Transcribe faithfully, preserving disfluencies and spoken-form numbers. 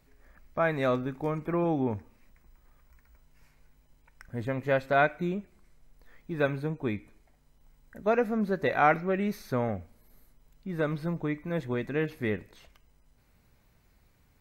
Painel de controlo. Vejamos que já está aqui e damos um clique. Agora vamos até hardware e som e damos um clique nas letras verdes.